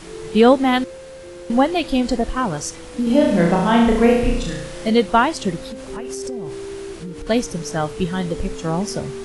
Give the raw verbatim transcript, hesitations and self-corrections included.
The old man, when they came to the palace, he hid her behind the great picture, and advised her to keep quite still, and he placed himself behind the picture also.